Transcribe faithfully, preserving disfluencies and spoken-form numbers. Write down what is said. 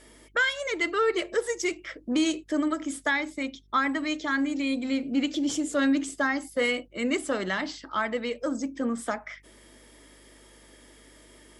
Yine de böyle azıcık bir tanımak istersek, Arda Bey kendiyle ilgili bir iki bir şey söylemek isterse e, ne söyler? Arda Bey azıcık tanısak.